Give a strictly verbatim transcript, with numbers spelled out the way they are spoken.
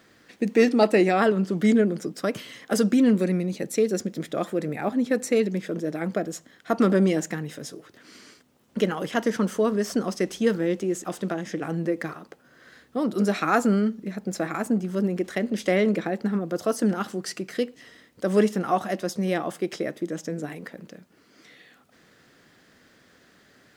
mit Bildmaterial und so Bienen und so Zeug. Also Bienen wurde mir nicht erzählt, das mit dem Storch wurde mir auch nicht erzählt, da bin ich schon sehr dankbar, das hat man bei mir erst gar nicht versucht. Genau, ich hatte schon Vorwissen aus der Tierwelt, die es auf dem Bayerischen Lande gab. Und unsere Hasen, wir hatten zwei Hasen, die wurden in getrennten Ställen gehalten, haben aber trotzdem Nachwuchs gekriegt. Da wurde ich dann auch etwas näher aufgeklärt, wie das denn sein könnte.